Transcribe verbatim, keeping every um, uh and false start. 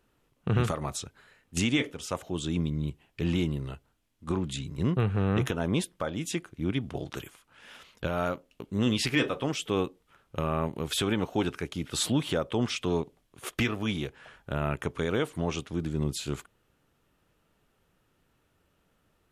угу. информация. Директор совхоза имени Ленина Грудинин, угу. экономист, политик Юрий Болдырев. Ну, не секрет о том, что все время ходят какие-то слухи о том, что впервые ка пэ эр эф может выдвинуть в